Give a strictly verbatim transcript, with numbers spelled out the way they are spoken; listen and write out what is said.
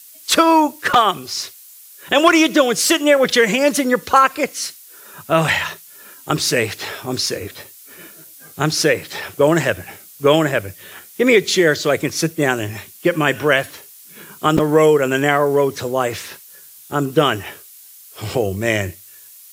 two comes. And what are you doing? Sitting there with your hands in your pockets? Oh, yeah, I'm saved. I'm saved. I'm saved. I'm going to heaven. I'm going to heaven. Give me a chair so I can sit down and get my breath on the road, on the narrow road to life. I'm done. Oh, man.